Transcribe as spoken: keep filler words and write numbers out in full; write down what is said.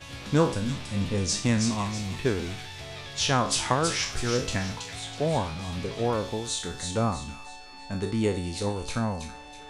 Milton, in his hymn on Nativity, shouts harsh puritanical scorn on the oracle stricken dumb, and the deities overthrown.